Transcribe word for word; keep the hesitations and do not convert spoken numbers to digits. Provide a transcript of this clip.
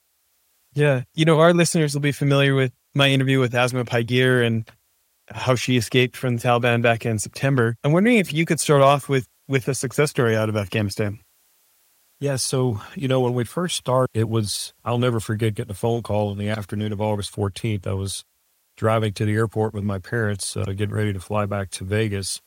Yeah. You know, our listeners will be familiar with my interview with Asma Paigir and how she escaped from the Taliban back in September. I'm wondering if you could start off with, with a success story out of Afghanistan. Yeah. So, you know, when we first started, it was, I'll never forget getting a phone call in the afternoon of August fourteenth. I was driving to the airport with my parents, uh, getting ready to fly back to Vegas.